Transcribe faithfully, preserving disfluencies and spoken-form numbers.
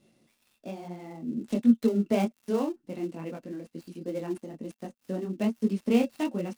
Eh, c'è tutto un pezzo, per entrare proprio nello specifico dell'ansia da prestazione, un pezzo di fretta, quella